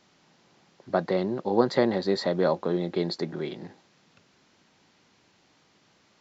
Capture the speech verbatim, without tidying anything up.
but then Owen's hand has this habit of going against the grain